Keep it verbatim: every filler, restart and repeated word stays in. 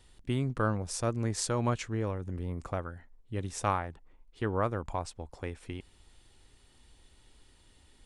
Being burned was suddenly so much realer than being clever. Yet he sighed. Here were other possible clay feet.